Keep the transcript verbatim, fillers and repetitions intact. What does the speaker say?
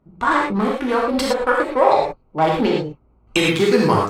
but might be open to the perfect role, like me. In a given month,